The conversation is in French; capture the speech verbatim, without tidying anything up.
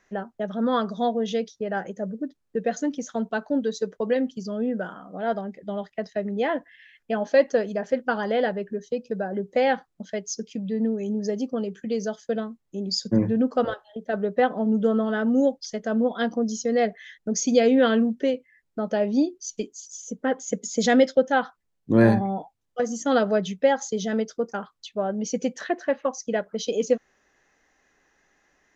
là. Il y a vraiment un grand rejet qui est là. Et tu as beaucoup de personnes qui ne se rendent pas compte de ce problème qu'ils ont eu ben, voilà, dans, dans leur cadre familial. Et en fait, il a fait le parallèle avec le fait que bah, le père, en fait, s'occupe de nous. Et il nous a dit qu'on n'est plus les orphelins. Et il s'occupe mmh. de nous comme un véritable père en nous donnant l'amour, cet amour inconditionnel. Donc, s'il y a eu un loupé dans ta vie, c'est, c'est, pas, c'est, c'est jamais trop tard. Ouais. En choisissant la voie du père, c'est jamais trop tard. Tu vois. Mais c'était très, très fort ce qu'il a prêché. Et c'est